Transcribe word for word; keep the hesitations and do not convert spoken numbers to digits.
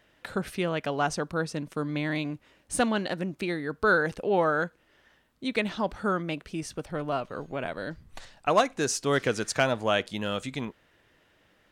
her feel like a lesser person for marrying someone of inferior birth, or you can help her make peace with her love or whatever. I like this story because it's kind of like, you know, if you can